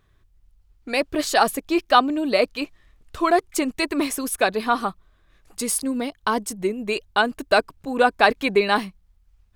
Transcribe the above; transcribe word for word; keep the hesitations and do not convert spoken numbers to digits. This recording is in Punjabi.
ਮੈਂ ਪ੍ਰਸ਼ਾਸਕੀ ਕੰਮ ਨੂੰ ਲੈ ਕੇ ਥੋੜ੍ਹਾ ਚਿੰਤਤ ਮਹਿਸੂਸ ਕਰ ਰਿਹਾ ਹਾਂ ਜਿਸ ਨੂੰ ਮੈਂ ਅੱਜ ਦਿਨ ਦੇ ਅੰਤ ਤੱਕ ਪੂਰਾ ਕਰਕੇ ਦੇਣਾ ਹੈ।